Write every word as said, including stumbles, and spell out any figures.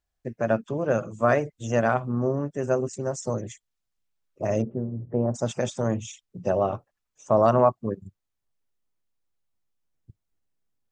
temperatura vai gerar muitas alucinações. É aí que tem essas questões dela falar uma coisa.